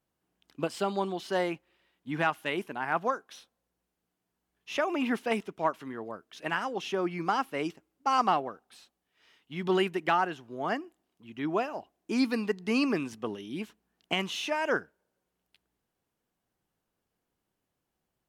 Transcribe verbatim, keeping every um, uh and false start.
But someone will say, you have faith and I have works. Show me your faith apart from your works, and I will show you my faith by my works. You believe that God is one? You do well. Even the demons believe and shudder.